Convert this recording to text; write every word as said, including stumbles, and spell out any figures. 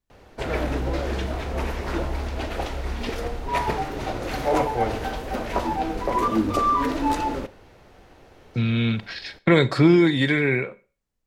음, 그러면 그 일을